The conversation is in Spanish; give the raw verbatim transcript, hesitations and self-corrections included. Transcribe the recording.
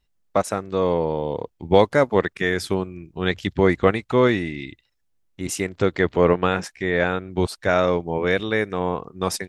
pasando Boca porque es un, un equipo icónico y, y siento que por más que han buscado moverle, no, no se